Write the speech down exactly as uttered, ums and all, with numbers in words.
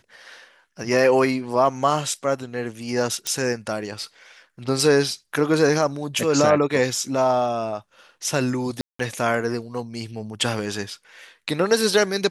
a día de hoy va más para tener vidas sedentarias. Entonces, creo que se deja mucho de lado lo que Exacto. es la salud y el bienestar de uno mismo muchas veces. Que no necesariamente